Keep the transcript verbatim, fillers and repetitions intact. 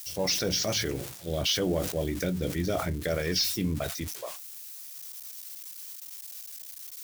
L'hoste és fàcil, la seua qualitat de vida encara és imbatible.